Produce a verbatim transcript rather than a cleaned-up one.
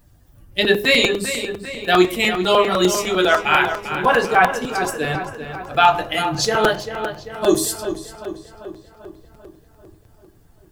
into things that we can't normally see with our eyes. So what does God teach us then about the angelic host?